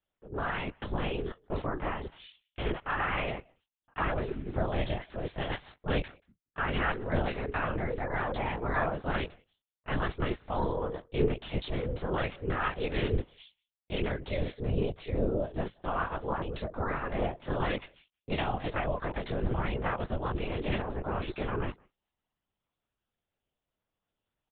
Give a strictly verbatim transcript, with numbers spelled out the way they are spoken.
my plane forecast, and I, I was religious with this. Like, I had really good boundaries around it, where I was like, I left my phone in the kitchen to, like, not even introduce me to the thought of wanting to grab it, to, like, you know, if I woke up at two in the morning, that was the one thing I did. I was like, oh, just get on my